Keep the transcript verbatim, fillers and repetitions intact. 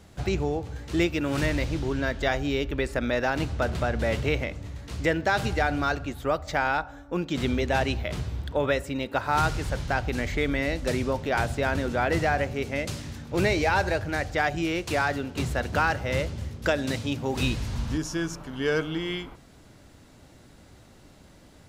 हो, लेकिन उन्हें नहीं भूलना चाहिए कि वे संवैधानिक पद पर बैठे हैं। जनता की जान माल की सुरक्षा उनकी जिम्मेदारी है। ओवैसी ने कहा कि सत्ता के नशे में गरीबों के आशियाने उजाड़े जा रहे हैं। उन्हें याद रखना चाहिए कि आज उनकी सरकार है, कल नहीं होगी। This is clearly